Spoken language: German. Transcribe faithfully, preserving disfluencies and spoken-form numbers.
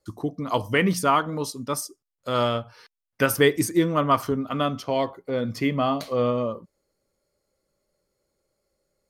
zu gucken, auch wenn ich sagen muss, und das, äh, das wär, ist irgendwann mal für einen anderen Talk äh, ein Thema, äh,